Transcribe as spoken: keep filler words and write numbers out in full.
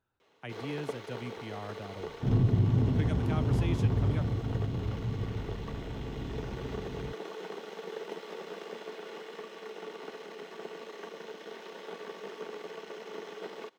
Ideas at W P R dot org. We'll pick up the conversation coming up.